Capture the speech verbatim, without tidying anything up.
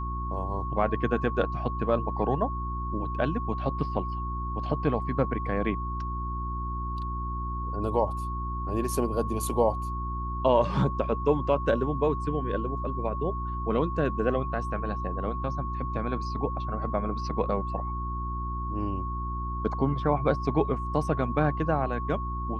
اه، وبعد كده تبدأ تحط بقى المكرونة، وتقلب وتحط الصلصة، وتحط لو في بابريكا يا ريت. انا جوعت، يعني لسه متغدي بس جوعت. اه تحطهم وتقعد تقلبهم بقى، وتسيبهم يقلبوا في قلب بعضهم. ولو انت ده, ده لو انت عايز تعملها ساده، لو انت مثلا بتحب تعملها بالسجق، عشان انا بحب اعملها بالسجق قوي بصراحه. امم. بتكون مشوح بقى السجق في طاسه جنبها كده على الجنب،